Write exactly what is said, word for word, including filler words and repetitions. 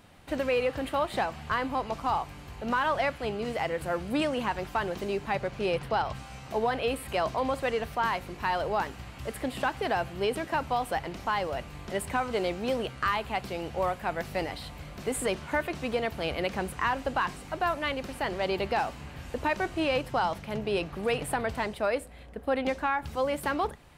To the Radio Control Show, I'm Hope McCall. The model airplane news editors are really having fun with the new Piper P A twelve, a one eighth scale almost ready to fly from Pilot One. It's constructed of laser-cut balsa and plywood and is covered in a really eye-catching Aura cover finish. This is a perfect beginner plane and it comes out of the box about ninety percent ready to go. The Piper P A twelve can be a great summertime choice to put in your car fully assembled